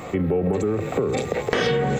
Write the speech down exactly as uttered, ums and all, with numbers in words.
Rainbow Mother Earth.